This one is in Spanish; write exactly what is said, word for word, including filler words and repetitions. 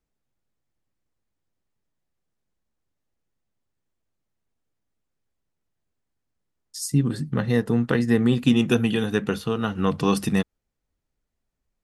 Sí, pues imagínate, un país de mil quinientos millones de personas, no todos tienen.